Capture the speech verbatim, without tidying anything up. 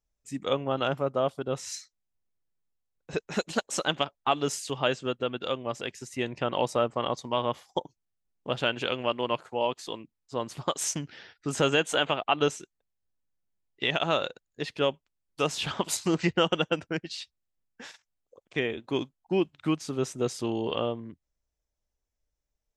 Prinzip irgendwann einfach dafür, dass, dass einfach alles zu heiß wird, damit irgendwas existieren kann, außerhalb von atomarer Form. Wahrscheinlich irgendwann nur noch Quarks und sonst was. Du zersetzt einfach alles. Ja, ich glaube, das schaffst du genau dadurch. Okay, gut, gut, gut zu wissen, dass du ähm,